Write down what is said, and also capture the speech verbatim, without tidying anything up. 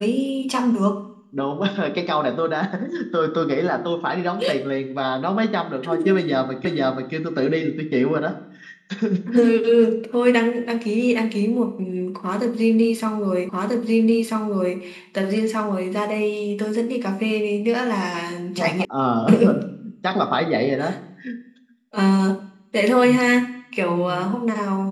mấy trăm được. Đúng. Cái câu này tôi đã tôi tôi nghĩ là tôi phải đi đóng tiền liền và nó mấy trăm được thôi, chứ bây giờ mà bây giờ mà kêu tôi tự đi thì tôi chịu rồi đó. Ừ, ừ, thôi đăng đăng ký đi, đăng ký một khóa tập gym đi, xong rồi khóa tập gym đi xong rồi tập gym xong rồi ra đây tôi dẫn đi cà phê đi nữa là trải nghiệm. Ờ, chắc là phải vậy rồi đó. Ờ, vậy thôi ha, kiểu ờ, hôm nào